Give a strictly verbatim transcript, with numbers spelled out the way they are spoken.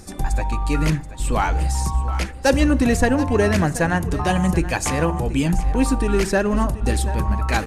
hasta que queden suaves. También utilizaré un puré de manzana totalmente casero, o bien puedes utilizar uno del supermercado.